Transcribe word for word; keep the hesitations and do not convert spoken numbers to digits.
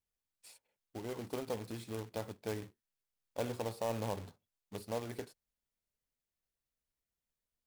وجاي قلت له انت ما قلتليش ليه وبتاع كنت تاجي. قال لي خلاص تعالى النهارده. بس النهارده دي كانت